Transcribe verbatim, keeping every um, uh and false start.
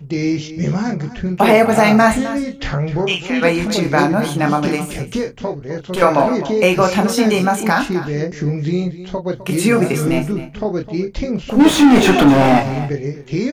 おはようございます。英会話 YouTuber のひなまむです。今日も英語を楽しんでいますか？月曜日ですね。今週ね、ちょっとね、